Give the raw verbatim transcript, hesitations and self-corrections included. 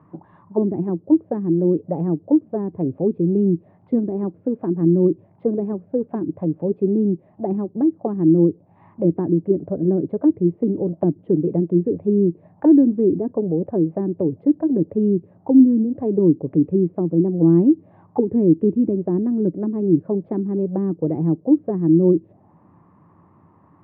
gồm Đại học Quốc gia Hà Nội, Đại học Quốc gia Thành phố Hồ Chí Minh, Trường Đại học Sư phạm Hà Nội, Trường Đại học Sư phạm Thành phố Hồ Chí Minh, Đại học Bách khoa Hà Nội. Để tạo điều kiện thuận lợi cho các thí sinh ôn tập chuẩn bị đăng ký dự thi, các đơn vị đã công bố thời gian tổ chức các đợt thi cũng như những thay đổi của kỳ thi so với năm ngoái. Cụ thể, kỳ thi đánh giá năng lực năm hai nghìn không trăm hai mươi ba của Đại học Quốc gia Hà Nội